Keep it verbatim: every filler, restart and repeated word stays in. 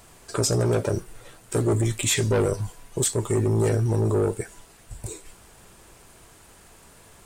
tylko za namiotem. Tego wilki się boją — uspokoili mnie Mongołowie.